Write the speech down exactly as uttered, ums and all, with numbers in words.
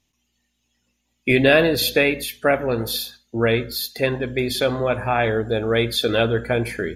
United States prevalence rates tend to be somewhat higher than rates in other countries.